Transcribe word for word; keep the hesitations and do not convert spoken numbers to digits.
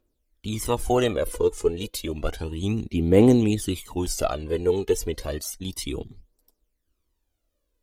Dies war vor dem Erfolg von Lithium-Batterien die mengenmäßig größte Anwendung des Metalls Lithium.